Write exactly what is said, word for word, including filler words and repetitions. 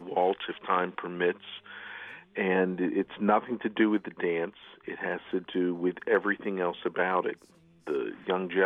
waltz if time permits. And it's nothing to do with the dance. It has to do with everything else about it. The young